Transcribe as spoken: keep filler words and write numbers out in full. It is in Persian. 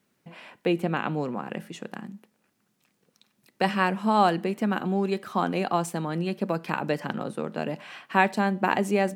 بیت معمور معرفی شدند. به هر حال بیت معمور یک خانه آسمانیه که با کعبه تناظر داره، هرچند بعضی از